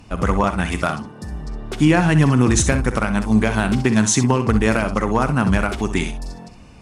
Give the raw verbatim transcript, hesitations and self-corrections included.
berwarna hitam. Ia hanya menuliskan keterangan unggahan dengan simbol bendera berwarna merah putih.